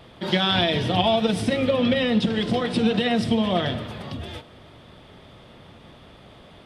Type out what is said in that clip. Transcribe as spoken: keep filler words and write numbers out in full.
Guys, all the single men to report to the dance floor.